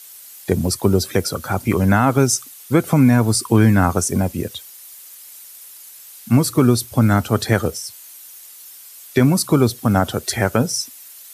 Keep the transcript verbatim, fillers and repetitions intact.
Der Musculus flexor carpi ulnaris wird vom Nervus ulnaris innerviert. Musculus pronator teres. Der Musculus pronator teres